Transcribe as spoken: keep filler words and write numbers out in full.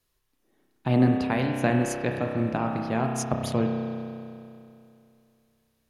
Einen Teil seines Referendariats absolvierte